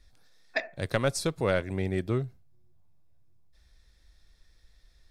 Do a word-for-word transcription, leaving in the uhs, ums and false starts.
Ouais. Euh, comment tu fais pour arrimer les deux?